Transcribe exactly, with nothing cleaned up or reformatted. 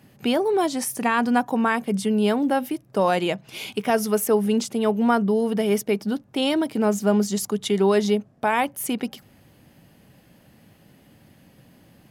pelo magistrado na comarca de União da Vitória. E caso você, ouvinte, tenha alguma dúvida a respeito do tema que nós vamos discutir hoje, participe aqui